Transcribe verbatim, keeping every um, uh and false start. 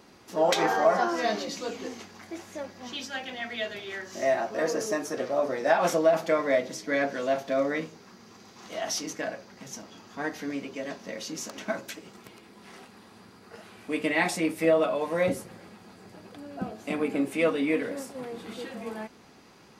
roll before? Yeah, she slipped it. She's like in every other year. Yeah, there's a sensitive ovary. That was a left ovary. I just grabbed her left ovary. Yeah, she's got it. It's hard for me to get up there. She's so dark. We can actually feel the ovaries, and we can feel the uterus.